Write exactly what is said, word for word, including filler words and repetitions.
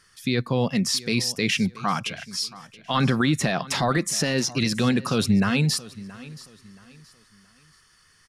vehicle and space station projects. On to retail. Target says it is going to close nine